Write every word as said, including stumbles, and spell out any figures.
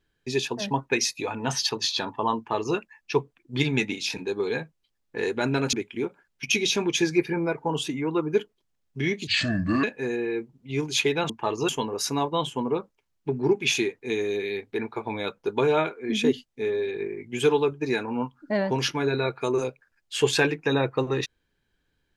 İngilizce Evet. çalışmak da istiyor. Hani nasıl çalışacağım falan tarzı. Çok bilmediği için de böyle e, benden açı bekliyor. Küçük için bu çizgi filmler konusu iyi olabilir. Büyük için de e, yıl şeyden tarzı sonra sınavdan sonra bu grup işi e, benim kafama yattı. Bayağı Hı e, hı. şey e, güzel olabilir yani onun Evet. konuşmayla alakalı, sosyallikle alakalı